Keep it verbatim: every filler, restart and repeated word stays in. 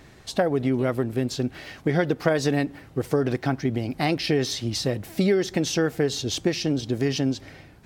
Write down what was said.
Start with you, Reverend Vincent. We heard the president refer to the country being anxious. He said fears can surface, suspicions, divisions.